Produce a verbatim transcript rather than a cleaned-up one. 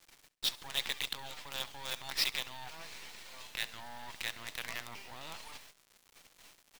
Supone que pito un fuera de juego de Maxi que no, que no, que no interviene en la jugada.